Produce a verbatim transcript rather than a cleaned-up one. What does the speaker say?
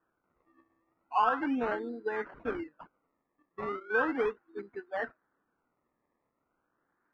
All the men were killed, being loaded into vessels.